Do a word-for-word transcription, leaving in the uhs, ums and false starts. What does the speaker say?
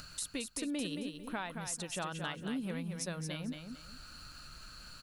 "Speak to me," cried Mister John Knightley, hearing his own name.